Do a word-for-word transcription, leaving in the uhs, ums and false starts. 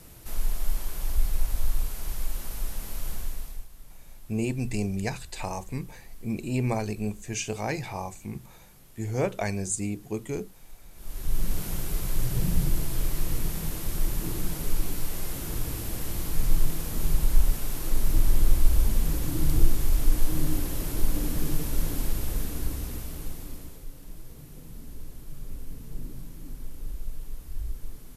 Neben dem Yachthafen im ehemaligen Fischereihafen gehört eine Seebrücke